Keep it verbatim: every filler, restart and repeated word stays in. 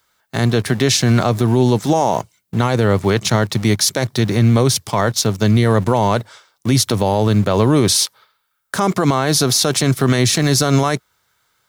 and a tradition of the rule of law, neither of which are to be expected in most parts of the near abroad, least of all in Belarus. Compromise of such information is unlikely.